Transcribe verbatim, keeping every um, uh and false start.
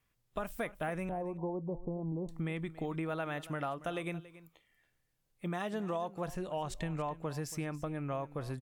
Perfect. I think I would go with the same list. May be कोडी वाला match में डालता, लेकिन imagine rock versus Austin, rock versus CM Punk and rock versus